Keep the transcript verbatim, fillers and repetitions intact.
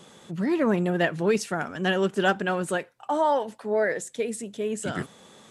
where do I know that voice from? And then I looked it up and I was like, oh, of course, Casey Kasem.